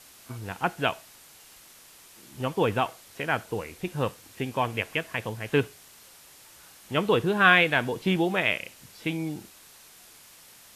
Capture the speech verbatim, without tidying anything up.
là Ất Dậu. Nhóm tuổi Dậu sẽ là tuổi thích hợp sinh con đẹp nhất hai không hai tư. Nhóm tuổi thứ hai là bộ chi bố mẹ sinh